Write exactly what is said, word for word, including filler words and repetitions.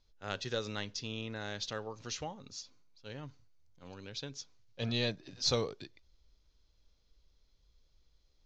uh, two thousand nineteen, I started working for Schwann's. So, yeah, I'm working there since. And yeah, so